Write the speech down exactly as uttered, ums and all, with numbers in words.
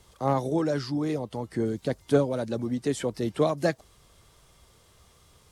un rôle à jouer en tant qu'acteur voilà, de la mobilité sur le territoire.